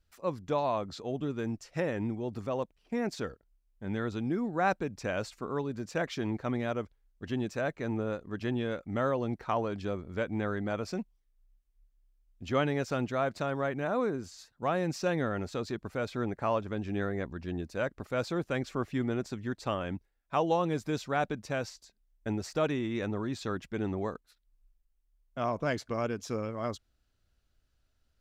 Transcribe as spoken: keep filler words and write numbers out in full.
of dogs older than ten will develop cancer, and there is a new rapid test for early detection coming out of Virginia Tech and the Virginia Maryland College of Veterinary Medicine. Joining us on Drive Time right now is Ryan Senger, an associate professor in the College of Engineering at Virginia Tech. Professor, thanks for a few minutes of your time. How long has this rapid test and the study and the research been in the works? Oh, thanks, Bud. It's uh, I was